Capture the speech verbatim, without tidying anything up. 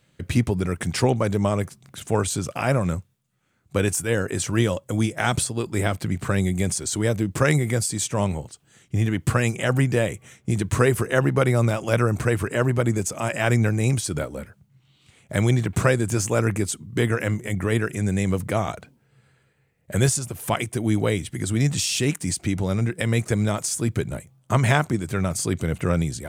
people that are controlled by demonic forces. I don't know, but it's there. It's real. And we absolutely have to be praying against this. So we have to be praying against these strongholds. You need to be praying every day. You need to pray for everybody on that letter and pray for everybody that's adding their names to that letter. And we need to pray that this letter gets bigger and, and greater in the name of God. And this is the fight that we wage, because we need to shake these people and, under, and make them not sleep at night. I'm happy that they're not sleeping if they're uneasy.